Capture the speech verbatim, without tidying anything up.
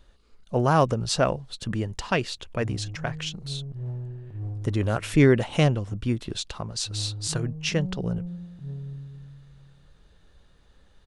allow themselves to be enticed by these attractions. They do not fear to handle the beauteous Thomisus, so gentle and